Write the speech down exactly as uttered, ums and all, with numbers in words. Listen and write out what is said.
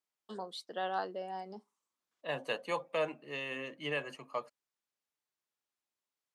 Olmamıştır herhâlde yani. Evet, evet. Yok ben, eee, yine de çok haks